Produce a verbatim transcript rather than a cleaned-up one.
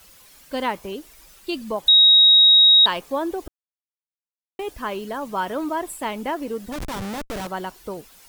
Karate, kickboxing, तायक्वॉन्दो, थाईला वारंवार सँडा विरुद्ध सामना करावा लागतो.